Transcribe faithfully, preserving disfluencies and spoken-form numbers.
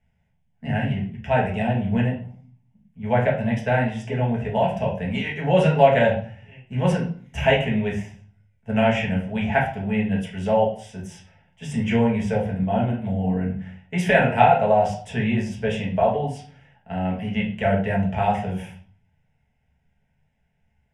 you know, you, you play the game, you win it, you wake up the next day and you just get on with your life type thing. It, it wasn't like a, he wasn't taken with the notion of we have to win, it's results, it's just enjoying yourself in the moment more. And he's found it hard the last two years, especially in bubbles. Um, he did go down the path of